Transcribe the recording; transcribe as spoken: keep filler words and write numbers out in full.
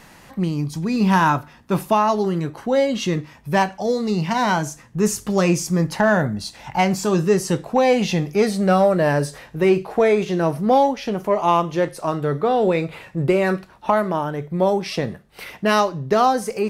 Means we have the following equation that only has displacement terms. And so this equation is known as the equation of motion for objects undergoing damped harmonic motion. Now, does a